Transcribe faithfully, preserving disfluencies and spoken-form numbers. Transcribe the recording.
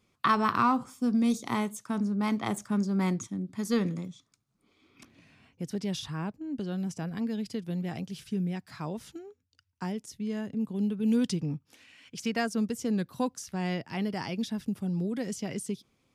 aber auch für mich als Konsument, als Konsumentin persönlich. Jetzt wird ja Schaden besonders dann angerichtet, wenn wir eigentlich viel mehr kaufen, als wir im Grunde benötigen. Ich sehe da so ein bisschen eine Krux, weil eine der Eigenschaften von Mode ist ja, ist sich